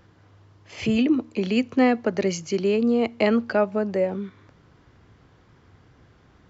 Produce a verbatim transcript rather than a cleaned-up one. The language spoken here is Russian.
фильм элитное подразделение эн ка вэ дэ